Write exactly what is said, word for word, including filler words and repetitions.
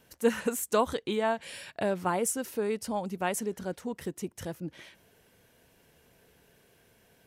das doch eher äh, weiße Feuilleton und die weiße Literaturkritik treffen.